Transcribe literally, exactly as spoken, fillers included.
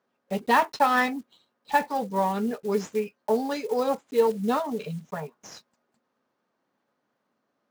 At that time, Quetelbron was the only oil field known in France.